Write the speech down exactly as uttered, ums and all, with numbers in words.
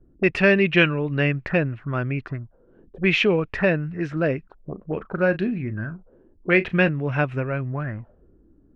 The Attorney-General named ten for my meeting. To be sure, ten is late, but what could I do, you know? Great men will have their own way.